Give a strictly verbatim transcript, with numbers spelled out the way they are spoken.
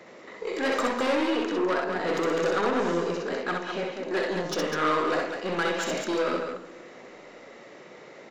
Like comparing it to what like, I do, like, I want to know if like I'm happy, like in general, like am I happier